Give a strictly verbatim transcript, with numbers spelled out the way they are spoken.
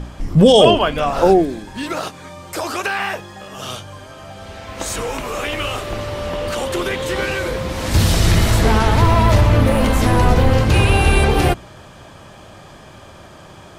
Whoa! Oh my god! Oh!